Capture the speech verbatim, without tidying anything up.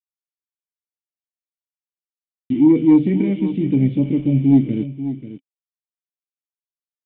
Eu sempre acho assim também, só para concluir, cara.